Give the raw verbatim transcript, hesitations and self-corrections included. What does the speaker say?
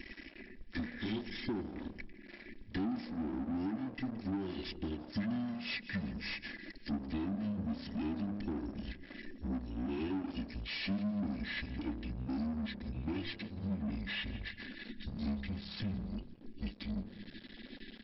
The path forward. Those who are ready to grasp at any excuse for voting with the other party would allow a consideration of the mother's domestic relations to interfere with the